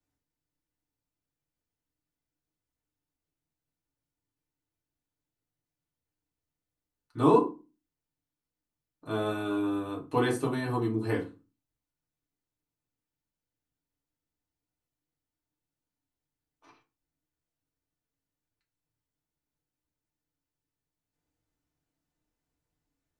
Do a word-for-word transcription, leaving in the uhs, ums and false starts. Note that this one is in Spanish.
¿No? Ah, por esto me dejó mi mujer.